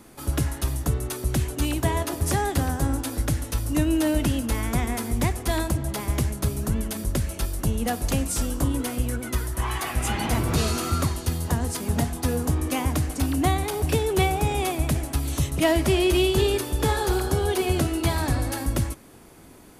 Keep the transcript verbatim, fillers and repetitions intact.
이렇게 지나요. 정답게 어제와 똑같은 만큼의 별들이